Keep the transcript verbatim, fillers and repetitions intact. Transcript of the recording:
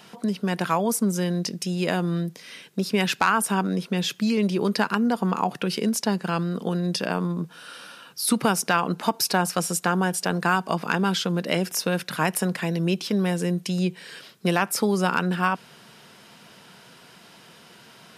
nicht mehr draußen sind, die ähm, nicht mehr Spaß haben, nicht mehr spielen, die unter anderem auch durch Instagram und ähm, Superstar und Popstars, was es damals dann gab, auf einmal schon mit elf, zwölf, dreizehn keine Mädchen mehr sind, die eine Latzhose anhaben.